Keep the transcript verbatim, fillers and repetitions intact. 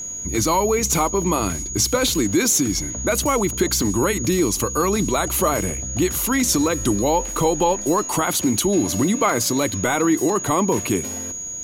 is always top of mind, especially this season. That's why we've picked some great deals for early Black Friday. Get free select DeWalt, Cobalt, or Craftsman tools when you buy a select battery or combo kit.